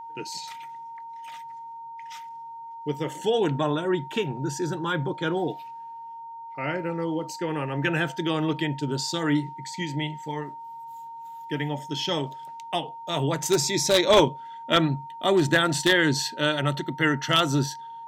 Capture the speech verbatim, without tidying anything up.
this. With a foreword by Larry King. This isn't my book at all. I don't know what's going on. I'm going to have to go and look into this. Sorry, excuse me for getting off the show. Oh, oh what's this you say? Oh, um, I was downstairs uh, and I took a pair of trousers